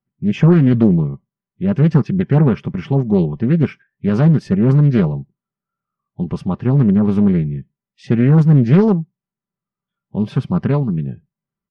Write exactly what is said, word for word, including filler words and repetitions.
Ничего я не думаю. Я ответил тебе первое, что пришло в голову. Ты видишь, я занят серьезным делом. Он посмотрел на меня в изумлении. Серьезным делом? Он все смотрел на меня.